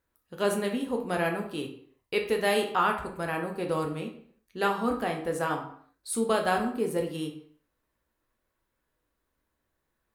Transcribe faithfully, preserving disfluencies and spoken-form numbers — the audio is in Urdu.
غزنوی حکمرانوں کے ابتدائی آٹھ حکمرانوں کے دور میں لاہور کا انتظام صوبہ داروں کے ذریعے